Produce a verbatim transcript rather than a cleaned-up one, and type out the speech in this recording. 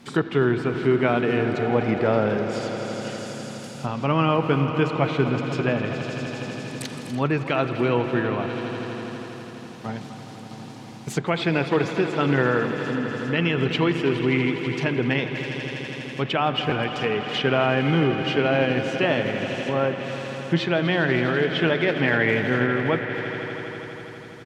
scriptures of who God is or what he does. Uh, but I want to open this question this today. What is God's will for your life? Right? It's a question that sort of sits under many of the choices we, we tend to make. What job should I take? Should I move? Should I stay? What, who should I marry? Or should I get married? Or what